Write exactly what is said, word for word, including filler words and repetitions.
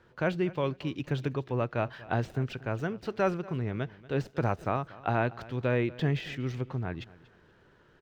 każdej Polki i każdego Polaka z tym przekazem. Co teraz wykonujemy? To jest praca, której część już wykonaliśmy.